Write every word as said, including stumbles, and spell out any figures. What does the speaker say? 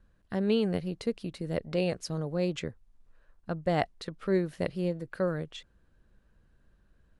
I mean that he took you to that dance on a wager, a bet to prove that he had the courage.